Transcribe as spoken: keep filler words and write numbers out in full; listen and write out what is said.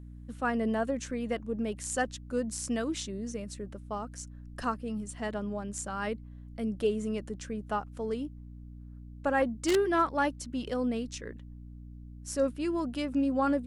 "To find another tree that would make such good snowshoes," answered the fox, cocking his head on one side and gazing at the tree thoughtfully. "But I do not like to be ill-natured. So if you will give me one of